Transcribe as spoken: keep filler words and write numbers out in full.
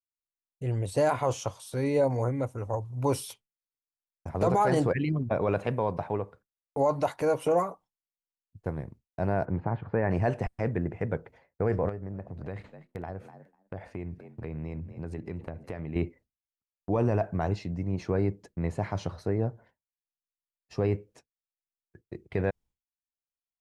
المساحة الشخصية مهمة في الحب. بص، حضرتك طبعا فاهم انت سؤالي ولا ولا تحب اوضحه لك؟ وضح كده بسرعة. تمام. انا المساحه الشخصيه يعني هل تحب اللي بيحبك اللي هو يبقى قريب منك وانت داخل عارف رايح فين جاي منين نازل امتى بتعمل ايه، ولا لا معلش اديني شويه مساحه شخصيه شويه كده.